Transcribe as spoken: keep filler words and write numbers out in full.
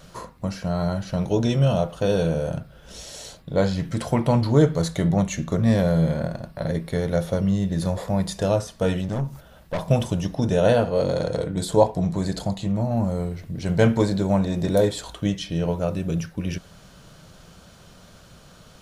Moi, je suis un, je suis un gros gamer. Après, euh, là, j'ai plus trop le temps de jouer parce que, bon, tu connais, euh, avec euh, la famille, les enfants, et cetera, c'est pas évident. Par contre, du coup, derrière, euh, le soir, pour me poser tranquillement, euh, j'aime bien me poser devant les, des lives sur Twitch et regarder, bah, du coup, les jeux.